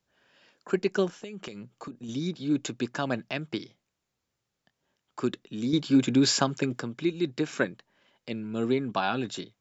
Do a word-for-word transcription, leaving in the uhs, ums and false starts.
Critical thinking could lead you to become an M P, could lead you to do something completely different in marine biology.